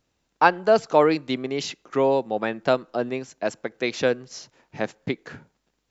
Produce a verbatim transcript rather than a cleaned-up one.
underscoring diminished growth momentum earnings expectations have peaked